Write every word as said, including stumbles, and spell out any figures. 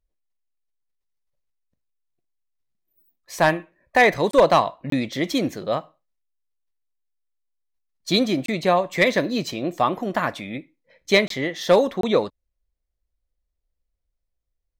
三、带头做到履职尽责。紧紧聚焦全省疫情防控大局，坚持守土有